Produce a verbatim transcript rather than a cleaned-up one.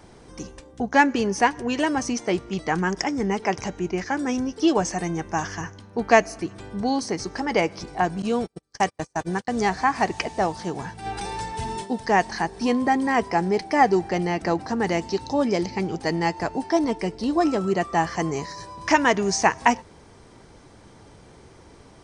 Ukan pinsa wila masista ipita mancañana caltapireja mainiki wasarañapaja. Ukatsti, buses ukameraki, avión ukata sarnakañaja harkata ojewa. Ukatja tienda naka mercado ukanaka ukamaraki qolla alhañ utanaka ukanaka kiwa llawirataja nej. Kamarusa